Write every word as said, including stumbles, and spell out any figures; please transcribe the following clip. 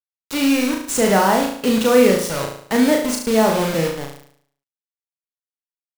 Do you, said I, enjoy yourself, and let this be our rendezvous.